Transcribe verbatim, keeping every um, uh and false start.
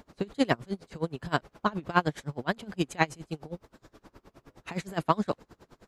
所以这两分球你看八比八的时候，完全可以加一些进攻，还是在防守。